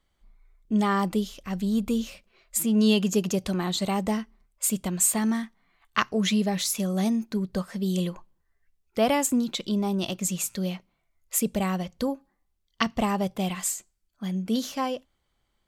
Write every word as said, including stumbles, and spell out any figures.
Nádych a výdych si niekde, kde to máš rada, si tam sama a užívaš si len túto chvíľu. Teraz nič iné neexistuje. Si práve tu a práve teraz. Len dýchaj